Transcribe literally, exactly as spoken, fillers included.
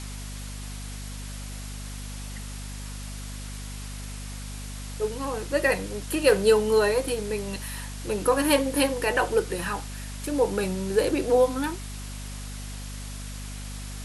Đúng rồi, với cả cái kiểu nhiều người ấy thì mình mình có thêm thêm cái động lực để học, chứ một mình dễ bị buông lắm.